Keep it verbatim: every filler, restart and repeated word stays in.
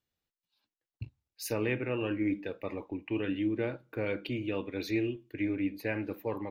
Celebra la lluita per la cultura lliure que aquí i al Brasil prioritzem de forma